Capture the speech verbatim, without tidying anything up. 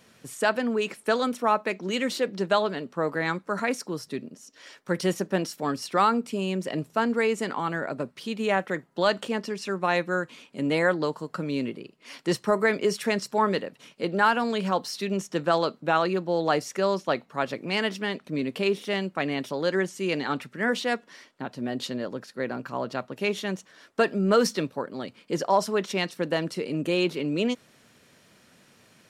a seven-week philanthropic leadership development program for high school students. Participants form strong teams and fundraise in honor of a pediatric blood cancer survivor in their local community. This program is transformative. It not only helps students develop valuable life skills like project management, communication, financial literacy, and entrepreneurship, not to mention it looks great on college applications, but most importantly, is also a chance for them to engage in meaningful